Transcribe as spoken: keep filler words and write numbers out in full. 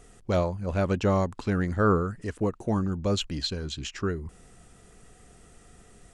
Well, he'll have a job clearing her if what Coroner Busby says is true.